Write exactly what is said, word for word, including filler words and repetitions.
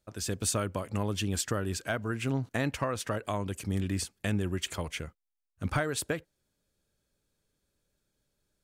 this episode by acknowledging Australia's Aboriginal and Torres Strait Islander communities and their rich culture, and pay respect